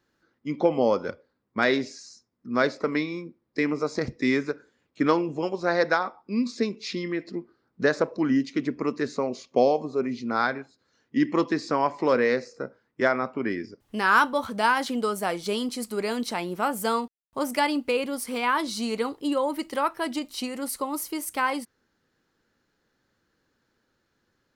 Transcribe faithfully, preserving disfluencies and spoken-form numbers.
incomoda, mas nós também temos a certeza que não vamos arredar um centímetro dessa política de proteção aos povos originários e proteção à floresta e à natureza. Na abordagem dos agentes durante a invasão, os garimpeiros reagiram e houve troca de tiros com os fiscais.